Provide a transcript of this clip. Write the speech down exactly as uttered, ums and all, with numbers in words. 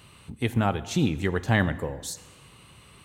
if not achieve, your retirement goals.